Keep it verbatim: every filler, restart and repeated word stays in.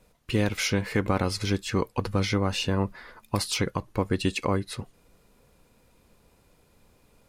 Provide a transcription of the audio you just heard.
"Pierwszy chyba raz w życiu odważyła się ostrzej odpowiedzieć ojcu."